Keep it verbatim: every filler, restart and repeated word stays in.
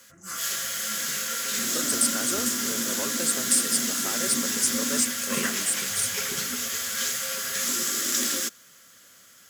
Tots els casos, les revoltes van ser esclafades per les tropes reialistes.